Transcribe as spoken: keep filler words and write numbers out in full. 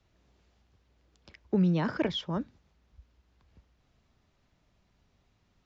у меня хорошо